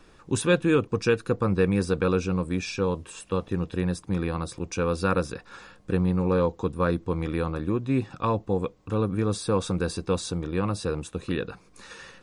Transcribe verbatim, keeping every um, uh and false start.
U svetu je od početka pandemije zabeleženo više od sto trinaest miliona slučajeva zaraze. Preminulo je oko dva i po miliona ljudi, a oporavilo se osamdeset osam miliona sedamsto hiljada.